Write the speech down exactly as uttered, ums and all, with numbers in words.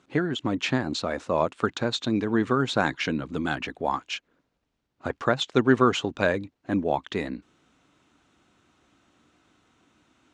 Here is my chance, I thought, for testing the reverse action of the magic watch. I pressed the reversal peg and walked in.